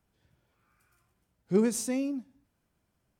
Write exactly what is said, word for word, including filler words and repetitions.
Who has seen?